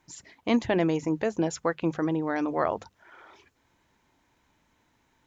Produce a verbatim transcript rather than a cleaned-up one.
into an amazing business working from anywhere in the world.